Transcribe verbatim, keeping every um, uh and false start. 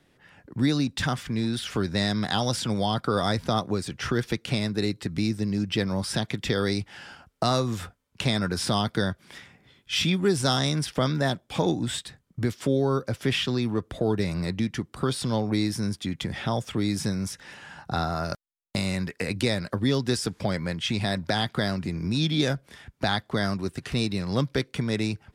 Really tough news for them. Allison Walker, I thought, was a terrific candidate to be the new General Secretary of Canada Soccer. She resigns from that post before officially reporting uh, due to personal reasons, due to health reasons. Uh, and again, a real disappointment. She had background in media, background with the Canadian Olympic Committee,